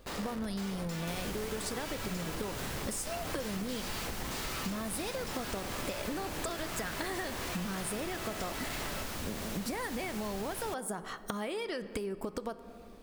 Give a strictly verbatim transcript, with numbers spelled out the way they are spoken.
葉の意味をねいろいろ調べてみると、シンプルに混ぜることって乗っとるじゃん混ぜることじゃあね、もうわざわざあえるっていう言葉